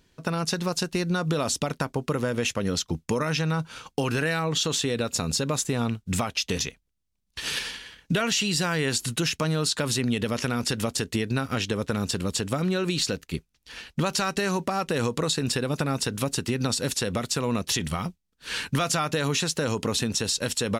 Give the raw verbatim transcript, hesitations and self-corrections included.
devatenáct dvacet jedna byla Sparta poprvé ve Španělsku poražena od Real Sociedad San Sebastián dva čtyři. Další zájezd do Španělska v zimě devatenáct dvacet jedna až devatenáct dvacet dva měl výsledky. dvacátého pátého prosince devatenáct dvacet jedna s F C Barcelona tři dva, dvacátého šestého prosince s F C